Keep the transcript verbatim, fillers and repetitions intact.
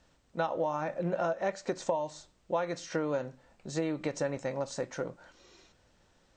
not y. And, uh, x gets false, y gets true, and z gets anything, let's say true.